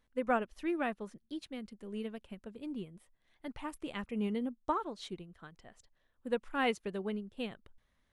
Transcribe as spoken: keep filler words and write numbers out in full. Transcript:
They brought up three rifles and each man took the lead of a camp of Indians and passed the afternoon in a bottle shooting contest, with a prize for the winning camp.